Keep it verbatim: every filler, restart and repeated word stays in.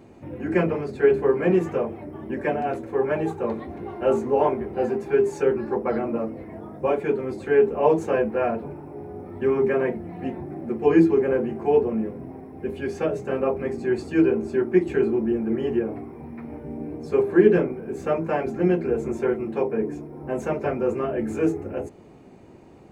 You can demonstrate for many stuff. You can ask for many stuff as long as it fits certain propaganda. But if you demonstrate outside that, you will gonna be, the police will gonna be called on you. If you stand up next to your students, your pictures will be in the media. So freedom is sometimes limitless in certain topics, and sometimes does not exist at